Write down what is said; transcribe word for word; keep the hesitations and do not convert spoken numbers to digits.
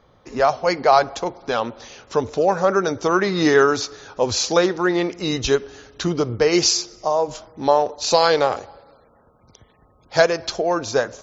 Yahweh God took them from four hundred thirty years of slavery in Egypt to the base of Mount Sinai, headed towards that